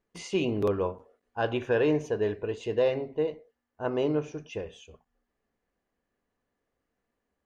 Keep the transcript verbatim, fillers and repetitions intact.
Il singolo, a differenza del precedente, ha meno successo.